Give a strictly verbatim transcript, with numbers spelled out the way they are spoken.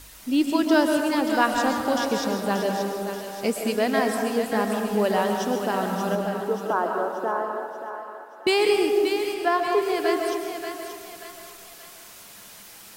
لیف و جاسمین از وحشت خشکشان زده بود. استیون از روی زمین بلند شد و آنها را دید و فریاد زد: برید برید وقتی نوشت